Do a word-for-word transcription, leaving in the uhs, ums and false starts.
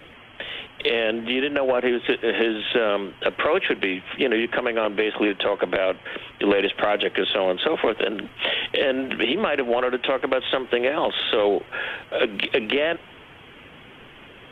And you didn't know what his, his um, approach would be. You know, you're coming on basically to talk about your latest project and so on and so forth. And and he might have wanted to talk about something else. So, again,